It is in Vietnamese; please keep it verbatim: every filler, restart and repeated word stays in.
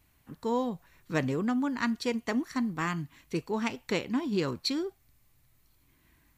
cô, và nếu nó muốn ăn trên tấm khăn bàn thì cô hãy kệ nó hiểu chứ.